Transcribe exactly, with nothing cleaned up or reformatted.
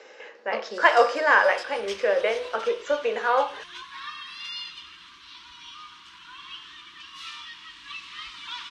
Like okay. quite okay lah, like quite neutral. Then okay, so Bin Hao.